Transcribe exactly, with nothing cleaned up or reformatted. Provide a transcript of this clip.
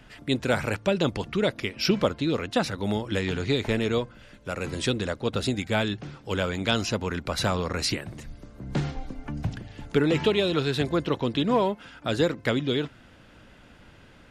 mientras respaldan posturas que su partido rechaza, como la ideología de género, la retención de la cuota sindical o la venganza por el pasado reciente. Pero la historia de los desencuentros continuó. Ayer Cabildo Abierto